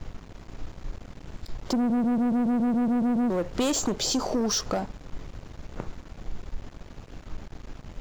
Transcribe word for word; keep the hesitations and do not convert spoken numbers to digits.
песня психушка.